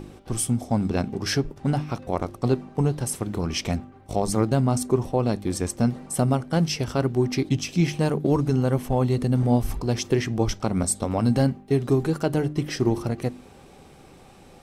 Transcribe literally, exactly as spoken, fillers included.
Tursunxon bilan urushib, uni haqorat qilib, uni tasvirga olishgan. Hozirda mazkur holat yuzasidan Samarqand shahar bo'yicha ichki ishlar organlari faoliyatini muvofiqlashtirish boshqarmasi tomonidan tergovga qadar tekshiruv harakat